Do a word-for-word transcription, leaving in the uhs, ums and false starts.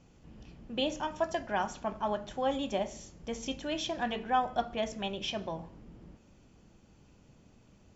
Based on photographs from our tour leaders, the situation on the ground appears manageable.